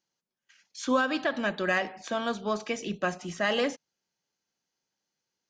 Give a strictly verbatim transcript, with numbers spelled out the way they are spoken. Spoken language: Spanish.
Su hábitat natural son los bosques y pastizales